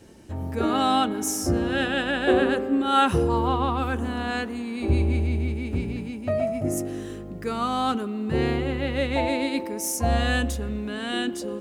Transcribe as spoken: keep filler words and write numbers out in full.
Gonna set my heart at ease, gonna make a sentimental